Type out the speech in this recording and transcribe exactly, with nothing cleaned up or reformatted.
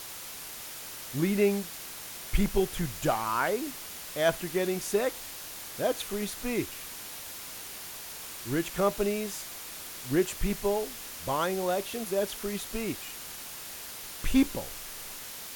leading people to die after getting sick, that's free speech. Rich companies, rich people buying elections, that's free speech. People